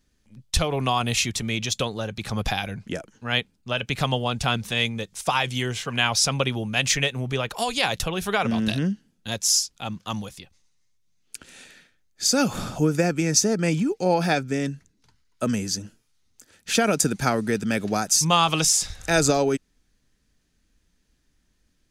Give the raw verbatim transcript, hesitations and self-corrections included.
total non-issue to me. Just don't let it become a pattern. Yeah. Right? Let it become a one-time thing that five years from now somebody will mention it and we'll be like, oh, yeah, I totally forgot about mm-hmm. that. That's I'm, I'm with you. So, with that being said, man, you all have been amazing. Shout out to the Power Grid, the Megawatts. Marvelous. As always.